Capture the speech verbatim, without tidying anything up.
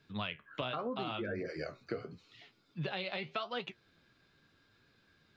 like, but I will be, um, yeah, yeah, yeah. Go ahead. I, I felt like